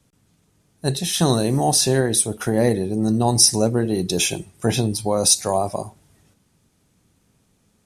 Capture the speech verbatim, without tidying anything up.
Additionally, more series were created in the non-celebrity edition, "Britain's Worst Driver".